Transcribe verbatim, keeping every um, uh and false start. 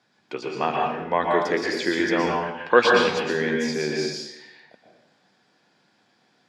Does it matter? Marco takes us through his own personal experiences